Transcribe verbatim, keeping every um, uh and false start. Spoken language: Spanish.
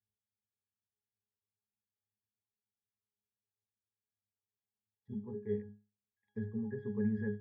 Sí, porque es como que súper incertero.